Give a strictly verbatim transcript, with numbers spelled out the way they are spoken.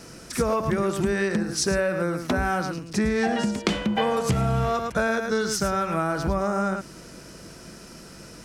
Scorpios with seven thousand tears rose up at the sunrise one.